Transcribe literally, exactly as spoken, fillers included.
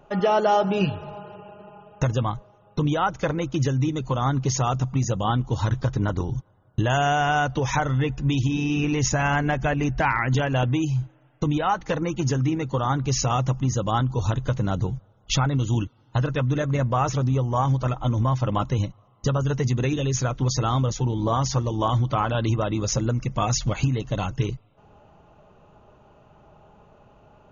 जलाबी। तर्जमा, तुम याद करने की जल्दी में कुरान के साथ अपनी जबान को हरकत न दो। ला तुहर्रिक बिही लिसानका लितअजल बिही, तुम याद करने की जल्दी में कुरान के साथ अपनी जबान को हरकत न दो। शान नुज़ूल, हजरत अब्दुल्लाह इब्न अब्बास रदियल्लाहु तआला अन्हुमा फरमाते हैं, जब हजरत जिब्रील अलैहिस्सलातु वस्सलाम रसूलुल्लाह सल्लल्लाहु तआला अलैहि वसल्लम के पास वही लेकर आते